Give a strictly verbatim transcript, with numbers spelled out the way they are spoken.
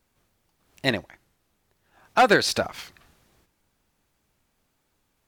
Anyway, other stuff.